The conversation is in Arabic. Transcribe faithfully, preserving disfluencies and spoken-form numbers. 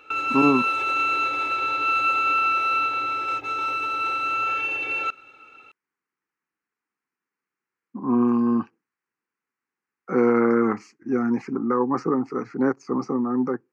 إمم. إمم. آآ ف يعني في ال لو مثلًا في الألفينات فمثلًا عندك